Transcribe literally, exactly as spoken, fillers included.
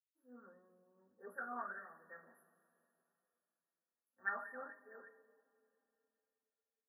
Hum, esse eu não lembro o nome da música. Mas o filme, eu,